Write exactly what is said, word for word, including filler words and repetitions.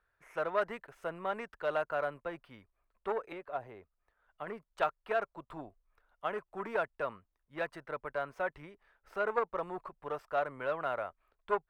सर्वाधिक सन्मानित कलाकारांपैकी तो एक आहे आणि चाक्यार कुथू आणि कुडियाट्टम या चित्रपटांसाठी सर्व प्रमुख पुरस्कार मिळवणारा तो